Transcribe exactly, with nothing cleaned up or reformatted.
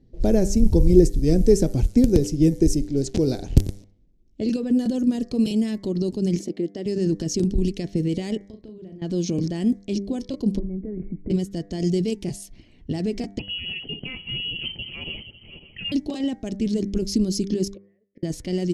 para cinco mil estudiantes a partir del siguiente ciclo escolar. El gobernador Marco Mena acordó con el secretario de Educación Pública Federal, Otto Granados Roldán, el cuarto componente del sistema estatal de becas, la beca T, el cual a partir del próximo ciclo escolar, Tlaxcala